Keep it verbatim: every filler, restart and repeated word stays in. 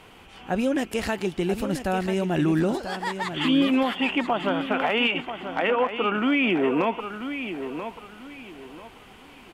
Había una queja que el teléfono estaba medio malulo. Sí, no sé qué pasa. Hay, hay otro ruido, ¿no?